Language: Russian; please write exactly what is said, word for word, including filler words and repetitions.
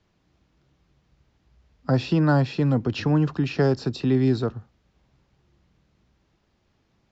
афина афина почему не включается телевизор